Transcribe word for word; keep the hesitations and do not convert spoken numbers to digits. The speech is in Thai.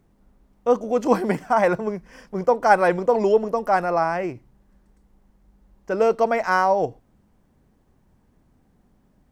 เออกูก็ช่วยไม่ได้แล้วมึงมึงต้องการอะไรมึงต้องรู้ว่ามึงต้องการอะไรจะเลิกก็ไม่เอา